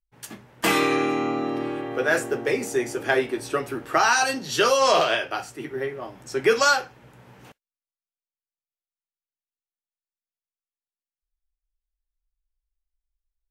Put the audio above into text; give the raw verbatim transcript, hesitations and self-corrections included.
But that's the basics of how you can strum through Pride and Joy by Stevie Ray Vaughan. So good luck.